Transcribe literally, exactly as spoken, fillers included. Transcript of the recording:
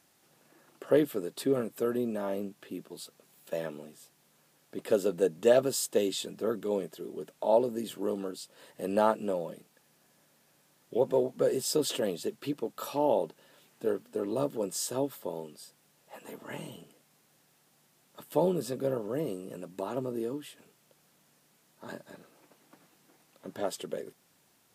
Pray for the two hundred thirty-nine people's families because of the devastation they're going through with all of these rumors and not knowing. Well, but, but it's so strange that people called their, their loved ones' cell phones and they rang. A phone isn't going to ring in the bottom of the ocean. I, I, I'm Pastor Bailey.